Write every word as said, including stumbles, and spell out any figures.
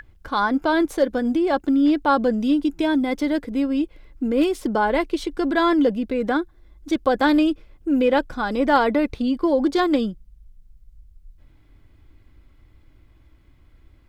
खान पान सरबंधी अपनियें पाबंदियें गी ध्यानै च रखदे होई में इस बारै किश घबरान लगी पेदा आं जे पता नेईं मेरा खाने दा आर्डर ठीक होग जां नेईं।